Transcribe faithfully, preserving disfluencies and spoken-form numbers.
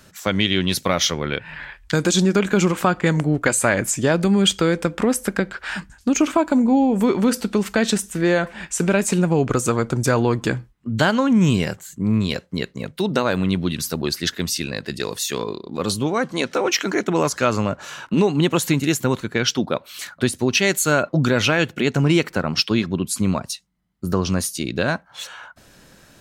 фамилию не спрашивали. Но это же не только журфака МГУ касается. Я думаю, что это просто как... Ну, журфак МГУ вы, выступил в качестве собирательного образа в этом диалоге. Да ну нет, нет, нет, нет. Тут давай мы не будем с тобой слишком сильно это дело все раздувать. Нет, это очень конкретно было сказано. Ну, мне просто интересно вот какая штука. То есть, получается, угрожают при этом ректорам, что их будут снимать с должностей, да?